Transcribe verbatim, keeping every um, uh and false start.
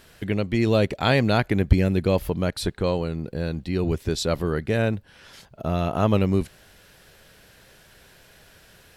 You're going to be like, I am not going to be on the Gulf of Mexico and, and deal with this ever again. Uh, I'm going to move